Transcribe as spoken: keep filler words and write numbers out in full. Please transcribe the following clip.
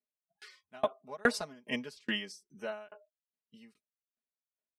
Now, what are some industries that you've